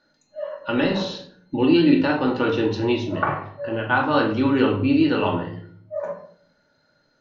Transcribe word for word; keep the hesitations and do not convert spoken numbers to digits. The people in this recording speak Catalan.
A més, volia lluitar contra el jansenisme, que negava el lliure albiri de l'home.